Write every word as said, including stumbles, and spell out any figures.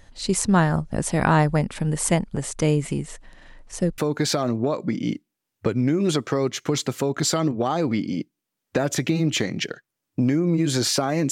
She smiled as her eye went from the scentless daisies. So focus on what we eat. But Noom's approach puts the focus on why we eat. That's a game changer. Noom uses science